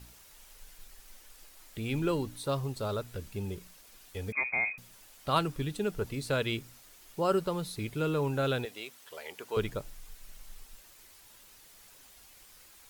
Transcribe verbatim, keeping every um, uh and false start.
టీంలో ఉత్సాహం చాలా తగ్గింది, ఎందుకంటే తాను పిలిచిన ప్రతిసారీ వారు తమ సీట్లలో ఉండాలనేది క్లయింట్ కోరిక.